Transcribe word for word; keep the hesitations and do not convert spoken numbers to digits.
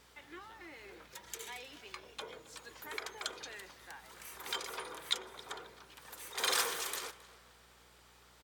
No, maybe it's the tractor's birthday.